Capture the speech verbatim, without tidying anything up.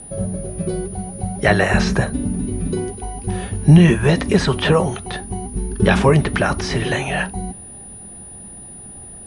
Jag läste. Nuet är så trångt. Jag får inte plats i det längre.